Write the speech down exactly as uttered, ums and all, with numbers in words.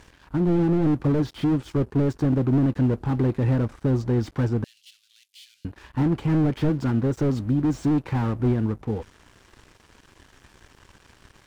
And the army and police chiefs were placed in the Dominican Republic ahead of Thursday's presidential election. I'm Ken Richards, and this is B B C Caribbean Report.